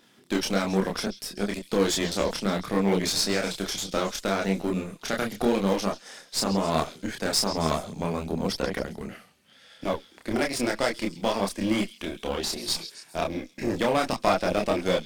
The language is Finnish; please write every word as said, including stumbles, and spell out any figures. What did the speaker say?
liittyykö nämä murrokset jotenkin toisiinsa, onko nämä kronologisessa järjestyksessä tai onko tämä niin kuin, onko nämä kaikki kolme osa samaa, yhteen samaa vallankumousta ikään kuin? No, kyllä mä näkisin, että nämä kaikki vahvasti liittyy toisiinsa. Ähm, jollain tapaa tämä datan